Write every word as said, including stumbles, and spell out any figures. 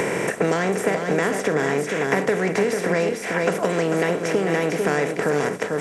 Mindset Mastermind at the reduced rate of only nineteen ninety-five per month.